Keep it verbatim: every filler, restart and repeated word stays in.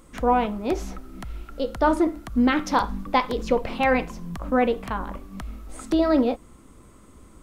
trying this, it doesn't matter that it's your parents' credit card. Stealing it